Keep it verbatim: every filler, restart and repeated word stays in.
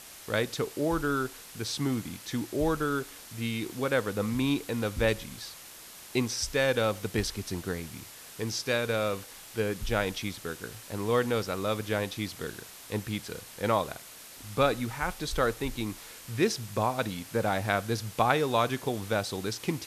right? To order the smoothie, to order the whatever, the meat and the veggies, instead of the biscuits and gravy, instead of the giant cheeseburger. And Lord knows I love a giant cheeseburger and pizza and all that. But you have to start thinking, this body that I have, this biological vessel, this container